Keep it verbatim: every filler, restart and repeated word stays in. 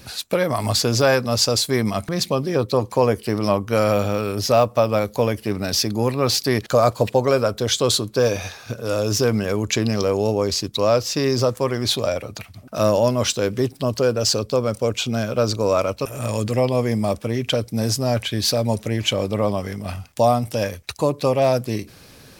Spremamo se zajedno sa svima. Mi smo dio tog kolektivnog zapada, kolektivne sigurnosti. Ako pogledate što su te zemlje učinile u ovoj situaciji, zatvorili su aerodrom. Ono što je bitno, to je da se o tome počne razgovarati. O dronovima pričat ne znači samo priča o dronovima. Poanta je tko to radi,